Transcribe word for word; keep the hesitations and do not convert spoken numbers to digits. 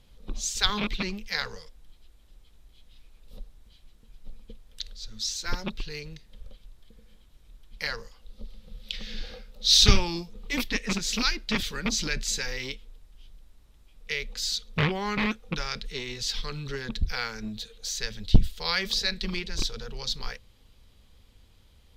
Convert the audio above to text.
sampling error. So sampling error. So if there is a slight difference, let's say x one, that is one hundred seventy-five centimeters, so that was my